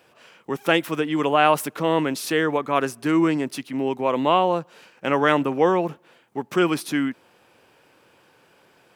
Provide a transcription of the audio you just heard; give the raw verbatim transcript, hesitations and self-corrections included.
We're thankful that you would allow us to come and share what God is doing in Chiquimula, Guatemala, and around the world. We're privileged to